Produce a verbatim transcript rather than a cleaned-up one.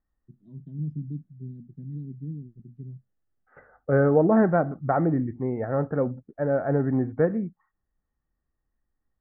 او تعملها في البيت ب- بتعملها بالجريل ولا بتجيبها؟ أه والله ب- بعمل الاثنين. يعني انت لو انا انا بالنسبه لي